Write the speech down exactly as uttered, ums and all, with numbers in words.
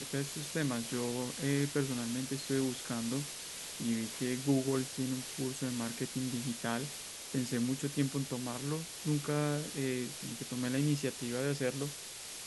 Estos temas yo eh, personalmente estuve buscando y vi que Google tiene un curso de marketing digital. Pensé mucho tiempo en tomarlo, nunca eh, como que tomé la iniciativa de hacerlo,